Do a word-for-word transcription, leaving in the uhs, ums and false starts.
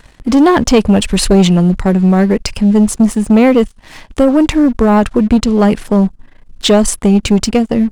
It did not take much persuasion on the part of Margaret to convince Missus Meredith that a winter abroad would be delightful, just they two together.